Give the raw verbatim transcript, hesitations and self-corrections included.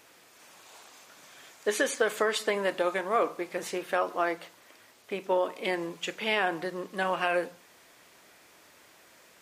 This is the first thing that Dogen wrote because he felt like people in Japan didn't know how to